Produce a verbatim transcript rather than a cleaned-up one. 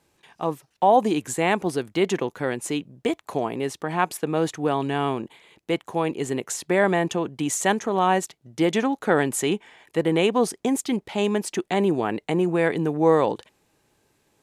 Of all the examples of digital currency, Bitcoin is perhaps the most well-known. Bitcoin is an experimental, decentralized digital currency that enables instant payments to anyone, anywhere in the world.